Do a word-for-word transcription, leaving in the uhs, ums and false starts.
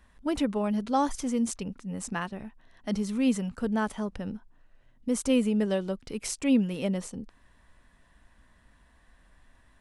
Winterbourne had lost his instinct in this matter, and his reason could not help him. Miss Daisy Miller looked extremely innocent.